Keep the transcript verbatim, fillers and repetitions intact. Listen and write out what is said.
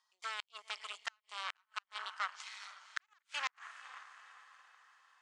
de integritate academică.